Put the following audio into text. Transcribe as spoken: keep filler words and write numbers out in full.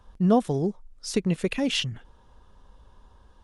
Novel signification.